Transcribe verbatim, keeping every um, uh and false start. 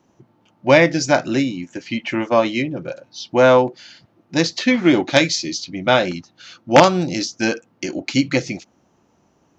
Where does that leave the future of our universe? Well, there's two real cases to be made. One is that it will keep getting